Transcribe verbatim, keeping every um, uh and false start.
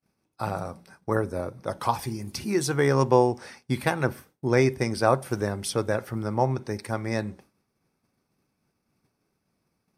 uh, where the, the coffee and tea is available. You kind of lay things out for them so that from the moment they come in,